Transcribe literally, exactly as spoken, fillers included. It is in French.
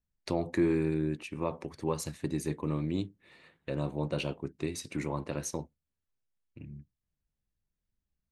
Tant que, tu vois, pour toi, ça fait des économies et un avantage à côté, c'est toujours intéressant. Mm.